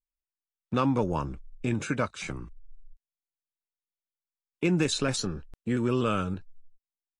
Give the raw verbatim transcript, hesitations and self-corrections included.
Number one. Introduction. In this lesson, you will learn